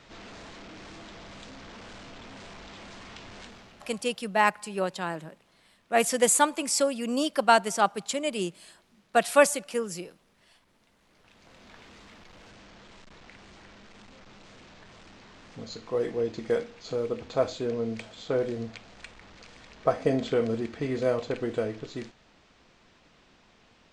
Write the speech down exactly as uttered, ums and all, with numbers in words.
Can take you back to your childhood, right? So there's something so unique about this opportunity, but first it kills you. That's a great way to get uh, the potassium and sodium back into him that he pees out every day, because he